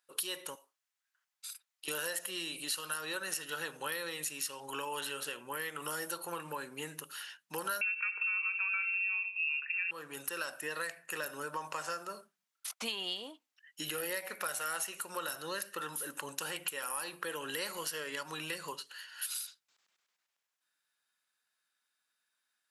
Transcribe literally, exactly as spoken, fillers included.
quieto. Y vos sabes que, que son aviones, ellos se mueven, si son globos, ellos se mueven, uno viendo como el movimiento. Vos no has visto el movimiento de la Tierra, que las nubes van pasando. Sí. Y yo veía que pasaba así como las nubes, pero el, el punto se quedaba ahí, pero lejos, se veía muy lejos.